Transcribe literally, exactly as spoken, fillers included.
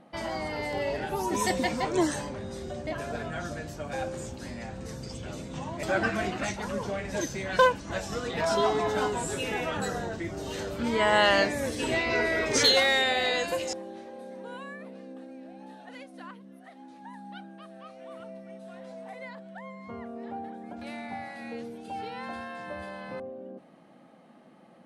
I've never been so happy with three and a half years. So everybody, thank you for joining us here. Let's really get to know each other. There's wonderful people here. Yes. Cheers. Cheers. Are they shots? I know. Cheers. Cheers.